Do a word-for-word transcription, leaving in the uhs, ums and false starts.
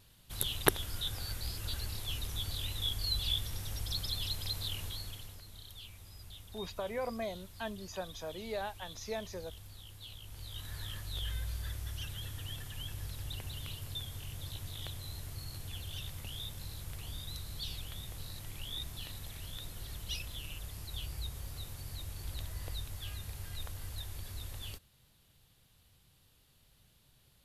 Posteriorment en llicenciaria en Ciències de